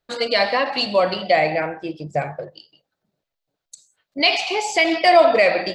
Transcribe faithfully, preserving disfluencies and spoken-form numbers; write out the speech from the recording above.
उसने क्या कहा, प्री बॉडी डायग्राम की एक एग्जांपल दी। नेक्स्ट है सेंटर ऑफ ग्रेविटी